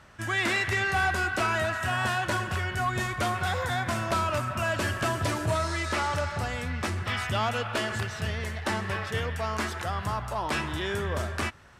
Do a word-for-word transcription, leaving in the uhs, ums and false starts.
Start a dance to sing and the chill bumps come up on you.